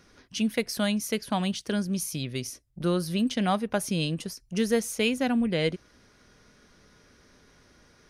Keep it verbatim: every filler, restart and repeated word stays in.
de infecções sexualmente transmissíveis. Dos vinte e nove pacientes, dezesseis eram mulheres